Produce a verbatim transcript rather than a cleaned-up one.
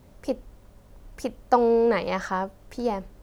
ผิดผิดตรงไหนอะคะพี่แยม